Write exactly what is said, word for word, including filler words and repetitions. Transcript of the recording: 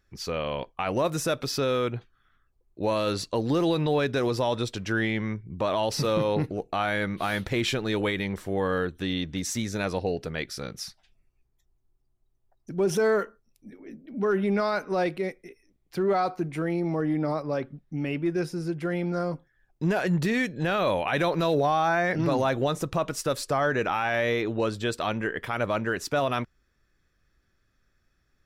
And so I love this episode. Was a little annoyed that it was all just a dream, but also I am I am patiently awaiting for the the season as a whole to make sense. Was there, were you not like throughout the dream, were you not like, maybe this is a dream though? No, dude, no, I don't know why, mm. but like once the puppet stuff started, I was just under kind of under its spell, and I'm